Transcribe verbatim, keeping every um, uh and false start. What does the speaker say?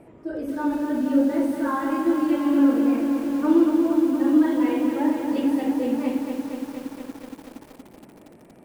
तो इसका मतलब ये होता है सारे जो इलेक्ट्रॉन होते हैं हम उनको नंबर लाइन पर लिख सकते हैं।